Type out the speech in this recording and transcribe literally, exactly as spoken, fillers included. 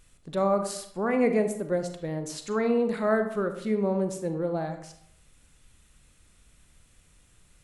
The dog sprang against the breastband, strained hard for a few moments, then relaxed.